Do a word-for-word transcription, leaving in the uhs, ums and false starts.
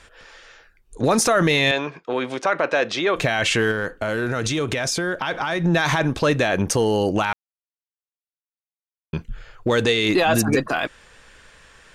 One Star Man, we've, we've talked about that. Geocacher, or no, GeoGuessr. I I not, hadn't played that until last, where they yeah, that's the, a good time.